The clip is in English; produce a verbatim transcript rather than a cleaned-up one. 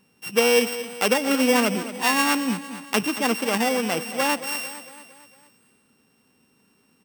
Today, I don't really want to be on. I just want to sit at home in my sweats.